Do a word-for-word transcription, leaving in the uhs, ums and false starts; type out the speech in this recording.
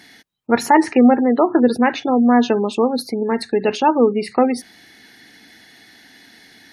Версальський мирний договір значно обмежив можливості німецької держави у військовій